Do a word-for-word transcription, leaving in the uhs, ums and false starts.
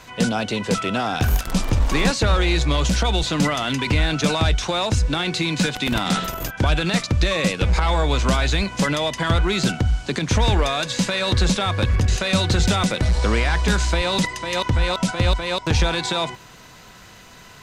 in nineteen fifty-nine. The S R E's most troublesome run began July twelfth, nineteen fifty-nine. By the next day, the power was rising for no apparent reason. The control rods failed to stop it, failed to stop it. The reactor failed, failed, failed, failed, failed to shut itself